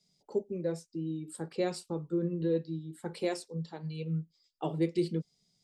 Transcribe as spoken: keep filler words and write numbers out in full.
gucken, dass die Verkehrsverbünde, die Verkehrsunternehmen auch wirklich eine